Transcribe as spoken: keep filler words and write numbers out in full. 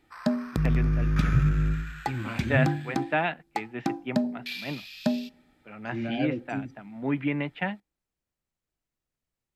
salió en tal tiempo. Y te das cuenta que es de ese tiempo más o menos. Pero aún así claro, está, está muy bien hecha.